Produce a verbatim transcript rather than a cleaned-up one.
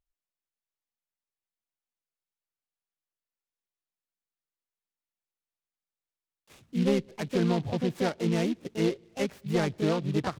Il est actuellement professeur émérite et ex-directeur du département